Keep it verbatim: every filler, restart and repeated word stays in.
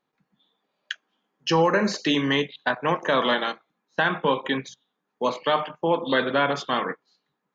Jordan's teammate at North Carolina, Sam Perkins, was drafted fourth by the Dallas Mavericks.